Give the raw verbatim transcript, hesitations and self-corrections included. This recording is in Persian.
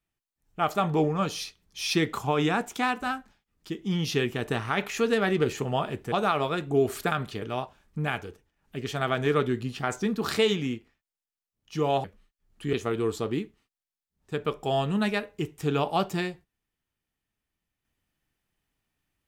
رفتن به اونا شکایت کردن که این شرکت هک شده ولی به شما اطلاع در واقع گفتم که لا نداده. اگه شنونده رادیو گیک هستین تو خیلی جا توی کشور درستابی طبق قانون اگر اطلاعات